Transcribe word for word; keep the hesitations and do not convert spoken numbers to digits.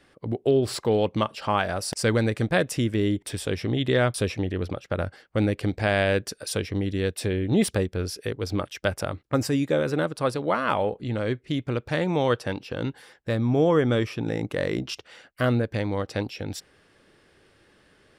all scored much higher. So when they compared T V to social media, social media was much better. When they compared social media to newspapers, it was much better. And so you go as an advertiser, wow, you know, people are paying more attention, they're more emotionally engaged, and they're paying more attention.